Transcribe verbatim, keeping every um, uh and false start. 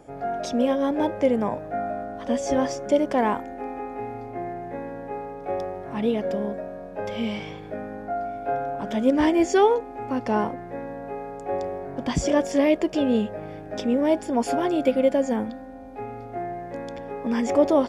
君が頑張ってるの私は知ってるからありがとうって当たり前でしょバカ。私が辛い時に君はいつもそばにいてくれたじゃん。同じことを